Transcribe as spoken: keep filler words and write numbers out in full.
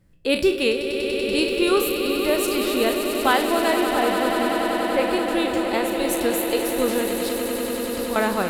এটিকে diffuse interstitial pulmonary fibrosis secondary to asbestos exposure হিসেবে করা হয়।